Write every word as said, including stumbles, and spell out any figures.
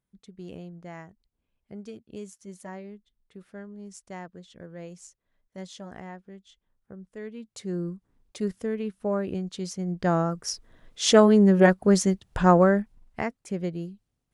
to be aimed at, and it is desired to firmly establish a race that shall average from thirty-two to thirty-four inches in dogs, showing the requisite power, activity,